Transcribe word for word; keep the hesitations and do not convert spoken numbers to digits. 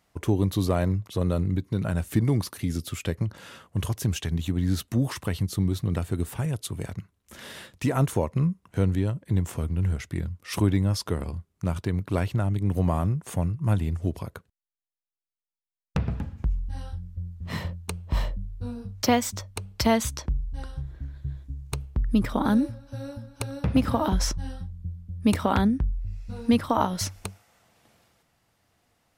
Autorin zu sein, sondern mitten in einer Findungskrise zu stecken und trotzdem ständig über dieses Buch sprechen zu müssen und dafür gefeiert zu werden? Die Antworten hören wir in dem folgenden Hörspiel. Schrödingers Girl, nach dem gleichnamigen Roman von Marleen Hobrack. Test, Test. Mikro an, Mikro aus. Mikro an, Mikro aus.